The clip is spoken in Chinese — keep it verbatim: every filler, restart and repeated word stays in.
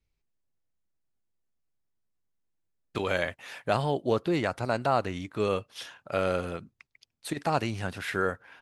对，然后我对亚特兰大的一个呃最大的印象就是